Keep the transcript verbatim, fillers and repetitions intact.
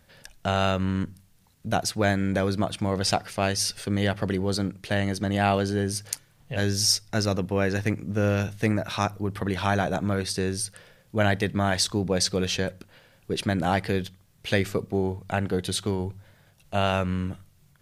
Um, that's when there was much more of a sacrifice for me. I probably wasn't playing as many hours as yeah. as as other boys. I think the thing that hi- would probably highlight that most is when I did my schoolboy scholarship, which meant that I could play football and go to school. Um,